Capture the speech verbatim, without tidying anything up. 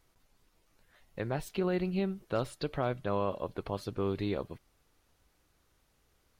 Emasculating him thus deprived Noah of the possibility of a